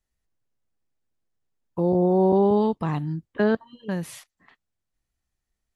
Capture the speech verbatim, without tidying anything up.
Oh, pantes.